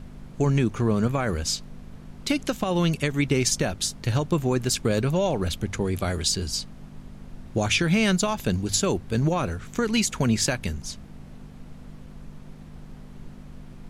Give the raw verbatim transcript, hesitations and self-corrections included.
or new coronavirus. Take the following everyday steps to help avoid the spread of all respiratory viruses. Wash your hands often with soap and water for at least twenty seconds.